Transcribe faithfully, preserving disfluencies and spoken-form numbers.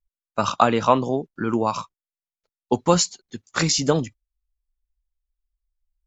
par Alejandro Leloir, au poste de président du